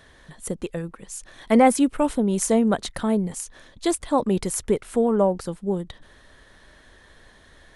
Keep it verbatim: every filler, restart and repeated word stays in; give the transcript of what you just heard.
said the ogress, and as you proffer me so much kindness, just help me to split four logs of wood.